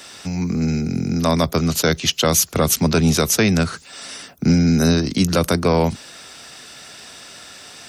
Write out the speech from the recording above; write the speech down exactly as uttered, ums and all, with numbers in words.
no na pewno co jakiś czas prac modernizacyjnych i dlatego